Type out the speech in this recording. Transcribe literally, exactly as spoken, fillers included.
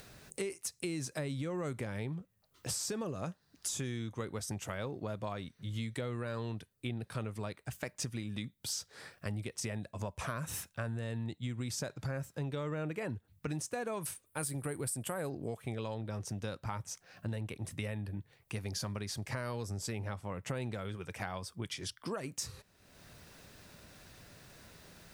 It is a Euro game similar to Great Western Trail, whereby you go around in kind of like effectively loops and you get to the end of a path and then you reset the path and go around again. But instead of, as in Great Western Trail, walking along down some dirt paths and then getting to the end and giving somebody some cows and seeing how far a train goes with the cows, which is great,